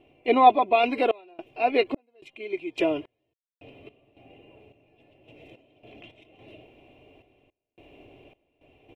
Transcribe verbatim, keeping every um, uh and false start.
इनू आप बंद करवाना। अब वेखो की लिखी चांद